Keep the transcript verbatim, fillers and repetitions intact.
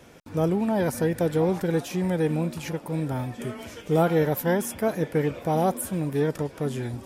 La luna era salita già oltre le cime dei monti circondanti, l'aria era fresca e per il palazzo non vi era troppa gente.